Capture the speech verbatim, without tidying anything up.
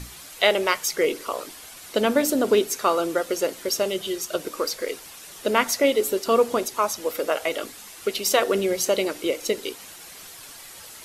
and a max grade column. The numbers in the weights column represent percentages of the course grade. The max grade is the total points possible for that item, which you set when you are setting up the activity.